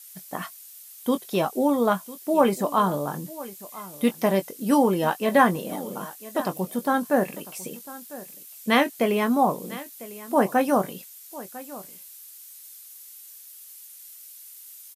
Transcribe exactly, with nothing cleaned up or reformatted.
tutkija Ulla, puoliso Allan, tyttäret Julia ja Daniella, jota kutsutaan Pörriksi, näyttelijä Molly, poika Jori.